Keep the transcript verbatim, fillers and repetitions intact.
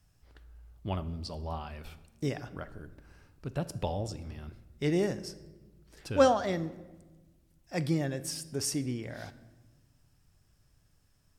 One of them's a live yeah. record. But that's ballsy, man. It is. To... Well, and again, it's the C D era.